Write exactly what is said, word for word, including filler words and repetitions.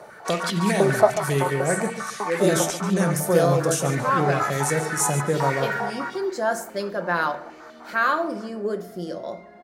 nem végleg, és nem folyamatosan jó a helyzet, hiszen például a... If you can just think about how you would feel